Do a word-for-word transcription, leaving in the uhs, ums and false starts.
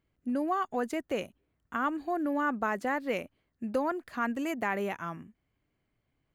ᱱᱚᱣᱟ ᱚᱡᱮᱛᱮ ᱟᱢ ᱦᱚᱸ ᱱᱚᱣᱟ ᱵᱟᱡᱟᱨ ᱨᱮ ᱫᱚᱱ ᱠᱷᱟᱫᱞᱮ ᱫᱟᱲᱮᱭᱟᱜᱼᱟᱢ ᱾